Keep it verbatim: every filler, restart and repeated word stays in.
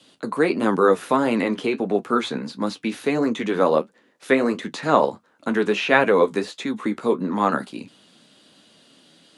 A great number of fine and capable persons must be failing to develop, failing to tell, under the shadow of this too prepotent monarchy.